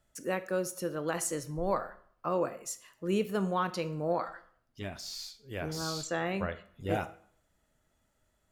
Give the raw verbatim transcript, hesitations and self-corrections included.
that goes to the less is more, always. Leave them wanting more. Yes, yes. You know what I'm saying? Right, yeah. It,